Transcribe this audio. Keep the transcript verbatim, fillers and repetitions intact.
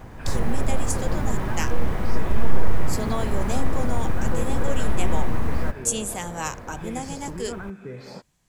金メダリストとなった。そのよねんごのアテネ五輪でも陳さんは危なげなく